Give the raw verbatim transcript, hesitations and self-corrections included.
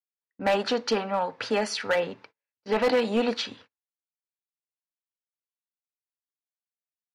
Major General Pierce Reid delivered a eulogy.